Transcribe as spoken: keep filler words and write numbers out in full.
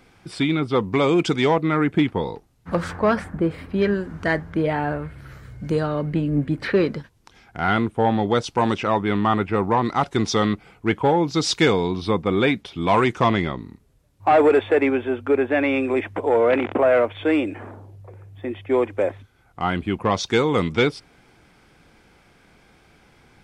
Seen as a blow to the ordinary people. Of course, they feel that they are, they are being betrayed. And former West Bromwich Albion manager Ron Atkinson recalls the skills of the late Laurie Conyngham. I would have said he was as good as any English or any player I've seen since George Best. I'm Hugh Crossgill, and this